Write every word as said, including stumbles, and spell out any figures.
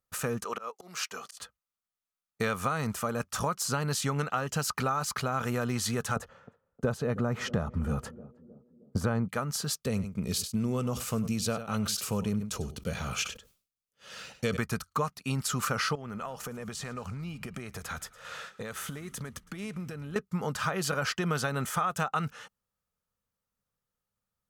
fällt oder umstürzt. Er weint, weil er trotz seines jungen Alters glasklar realisiert hat, dass er gleich sterben wird. Sein ganzes Denken ist nur noch von dieser Angst vor dem Tod beherrscht. Er bittet Gott, ihn zu verschonen, auch wenn er bisher noch nie gebetet hat. Er fleht mit bebenden Lippen und heiserer Stimme seinen Vater an,